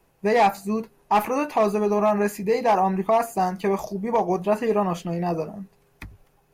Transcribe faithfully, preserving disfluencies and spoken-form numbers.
وی افزود: افراد تازه به دوران رسیده‌ای در آمریکا هستند که به خوبی با قدرت ایران آشنایی ندارند.